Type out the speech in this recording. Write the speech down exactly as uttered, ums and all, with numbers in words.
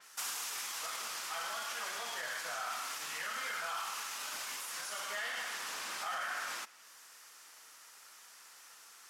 I want you to look at, uh, can you hear me or not? Is this okay? All right.